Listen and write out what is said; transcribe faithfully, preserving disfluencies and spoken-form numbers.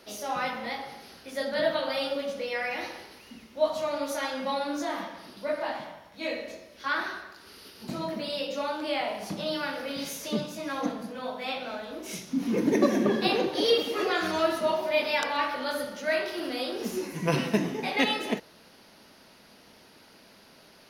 Yes, I admit, there's a bit of a language barrier. What's wrong with saying bonza, ripper, ute, huh? Talk about drongos, anyone with any sense and knowledge know what that means. And everyone knows what flat out like a lizard drinking means. It means